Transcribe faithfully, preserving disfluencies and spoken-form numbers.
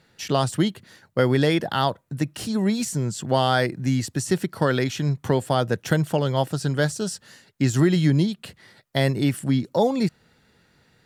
last week, where we laid out the key reasons why the specific correlation profile that trend following offers investors is really unique. And if we only